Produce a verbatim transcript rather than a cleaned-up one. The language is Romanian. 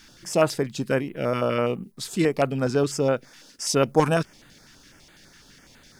Exas felicitări, uh, fie ca Dumnezeu să, să pornească